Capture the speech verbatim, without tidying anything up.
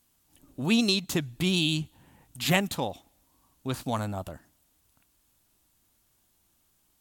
We need to be gentle with one another.